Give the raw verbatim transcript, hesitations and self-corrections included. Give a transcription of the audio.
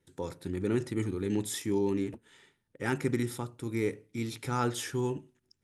sport, mi è veramente piaciuto, le emozioni e anche per il fatto che il calcio